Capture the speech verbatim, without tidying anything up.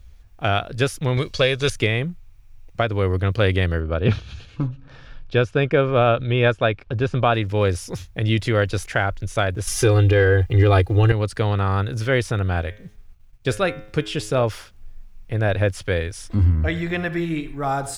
Uh, just when we play this game, by the way, we're going to play a game, everybody. Just think of uh, me as like a disembodied voice, and you two are just trapped inside this cylinder, and you're like wondering what's going on. It's very cinematic. Just like put yourself in that headspace. Mm-hmm. Are you going to be Rod's